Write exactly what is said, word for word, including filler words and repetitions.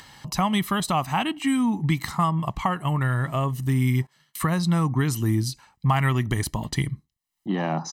Tell me, first off, how did you become a part owner of the Fresno Grizzlies minor league baseball team? Yeah,